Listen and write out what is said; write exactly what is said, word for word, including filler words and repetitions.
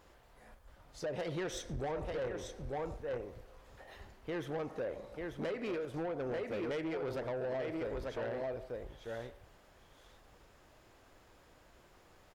Said, hey, here's one thing. Here's one thing. Here's one thing. Here's maybe it was more than one thing. Maybe it was like a lot of things. Maybe it was like a lot of things, right?